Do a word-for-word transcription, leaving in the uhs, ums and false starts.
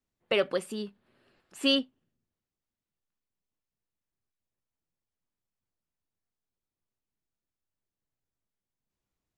Pero pues sí, sí,